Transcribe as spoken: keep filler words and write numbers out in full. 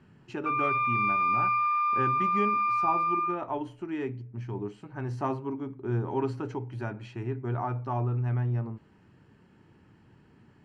ya da dört diyeyim ben ona. Ee, bir gün Salzburg'a, Avusturya'ya gitmiş olursun. Hani Salzburg'u, e, orası da çok güzel bir şehir. Böyle Alp dağlarının hemen yanında.